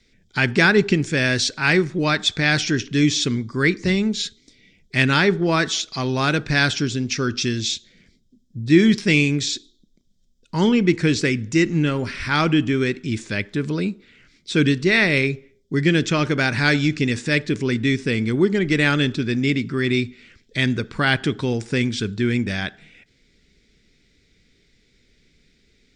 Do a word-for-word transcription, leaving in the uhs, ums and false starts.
I've got to confess, I've watched pastors do some great things, and I've watched a lot of pastors and churches do things only because they didn't know how to do it effectively. So today, we're going to talk about how you can effectively do things, and we're going to get down into the nitty-gritty and the practical things of doing that.